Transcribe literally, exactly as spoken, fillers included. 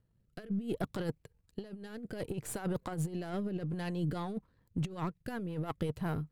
عربی اقرت لبنان کا ایک سابقہ ضلع و لبنانی گاؤں جو عکا میں واقع تھا۔